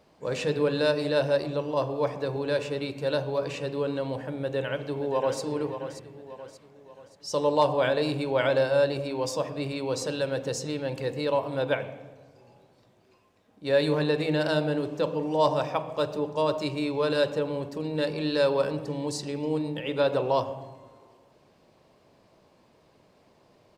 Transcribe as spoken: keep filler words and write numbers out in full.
وأشهد أن لا إله إلا الله وحده لا شريك له وأشهد أن محمدًا عبده ورسوله صلى الله عليه وعلى آله وصحبه وسلم تسليمًا كثيرًا. أما بعد، يا أيها الذين آمنوا اتقوا الله حق تقاته ولا تموتن إلا وأنتم مسلمون. عباد الله،